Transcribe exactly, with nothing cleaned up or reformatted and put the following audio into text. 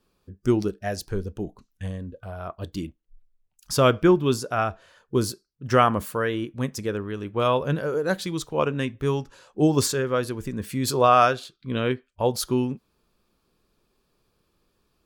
build it as per the book, and uh, I did. So build was uh, was drama-free, went together really well, and it actually was quite a neat build. All the servos are within the fuselage, you know, old school.